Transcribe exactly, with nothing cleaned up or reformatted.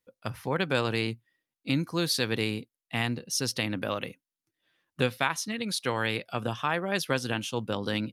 affordability, inclusivity, and sustainability. The fascinating story of the high rise residential building